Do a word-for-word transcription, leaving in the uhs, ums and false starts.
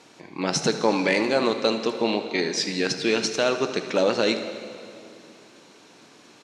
más te convenga, no tanto como que si ya estudiaste algo te clavas ahí